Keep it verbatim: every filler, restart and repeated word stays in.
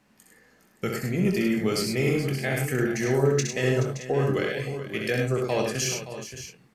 The community was named after George N. Ordway, a Denver politician.